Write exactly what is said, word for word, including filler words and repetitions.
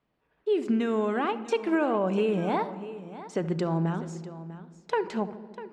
"You've no right to crow here," said the Dormouse. "Don't talk